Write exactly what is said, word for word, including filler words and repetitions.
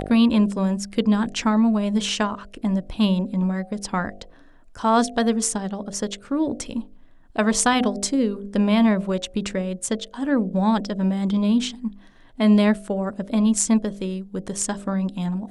screen influence could not charm away the shock and the pain in Margaret's heart, caused by the recital of such cruelty, a recital, too, the manner of which betrayed such utter want of imagination, and therefore of any sympathy with the suffering animal.